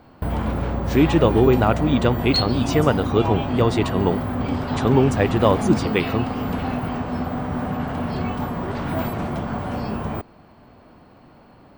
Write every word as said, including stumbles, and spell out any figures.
谁知道罗维拿出一张赔偿一千万的合同要挟成龙，成龙才知道自己被坑。